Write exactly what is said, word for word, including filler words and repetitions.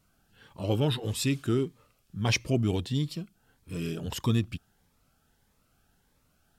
En revanche, on sait que MashPro Bureautique, et on se connaît depuis